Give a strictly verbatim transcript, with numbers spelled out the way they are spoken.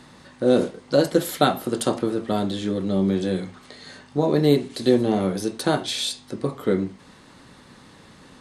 Uh, that's the flap for the top of the blind as you would normally do. What we need to do now is attach the buckram